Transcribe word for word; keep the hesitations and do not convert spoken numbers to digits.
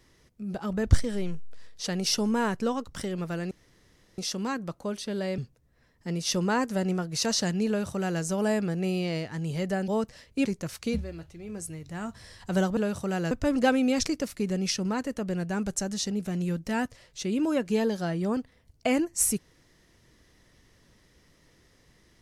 הרבה בכירים, שאני שומעת, לא רק בכירים, אבל אני, אני שומעת בקול שלהם, אני שומעת ואני מרגישה שאני לא יכולה לעזור להם, אני, אני הדנרות, אם יש לי תפקיד והם מתאימים אז נהדר, אבל הרבה לא יכולה לעזור. פעמים גם אם יש לי תפקיד, אני שומעת את הבן אדם בצד השני, ואני יודעת שאם הוא יגיע לרעיון, אין סיכוי.